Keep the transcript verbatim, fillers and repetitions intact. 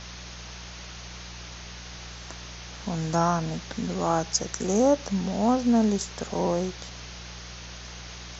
фундаменту двадцать лет можно ли строить